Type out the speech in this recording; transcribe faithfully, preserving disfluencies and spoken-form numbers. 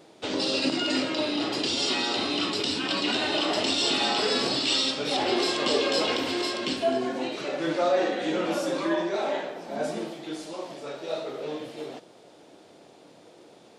You know the security guy? Ask him if you can smoke. He's like, yeah, but only if you